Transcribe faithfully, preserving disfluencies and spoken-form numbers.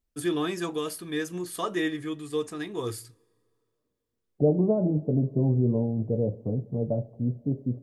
Os vilões eu gosto mesmo só dele, viu? Dos outros eu nem gosto. Tem alguns animes também que tem um vilão interessante, mas acho que específico